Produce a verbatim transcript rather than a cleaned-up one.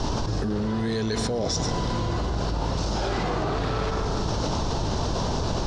really fast.